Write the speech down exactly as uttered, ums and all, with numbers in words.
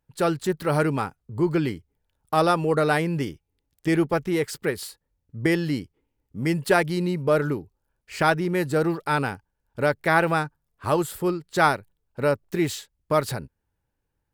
चलचित्रहरूमा गुगली, अला मोडलाइन्दी, तिरुपति एक्सप्रेस, बेल्ली, मिन्चागी नी बरलु, शादी में जरुर आना र कारवाँ, हाउसफुल चार र त्रिस पर्छन्।